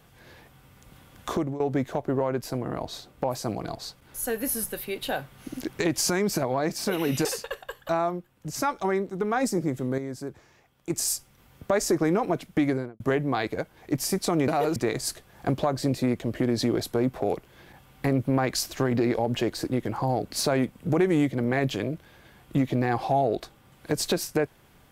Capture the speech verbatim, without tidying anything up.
could well be copyrighted somewhere else by someone else. So this is the future? It seems that way. It certainly does. um, some, I mean, the amazing thing for me is that it's basically not much bigger than a bread maker. It sits on your desk and plugs into your computer's U S B port and makes three D objects that you can hold. So whatever you can imagine, you can now hold. It's just that